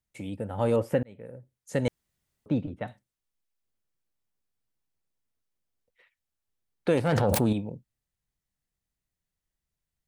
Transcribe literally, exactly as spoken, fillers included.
娶一个，然后又生了一个生了弟弟这样。对，算同父异母。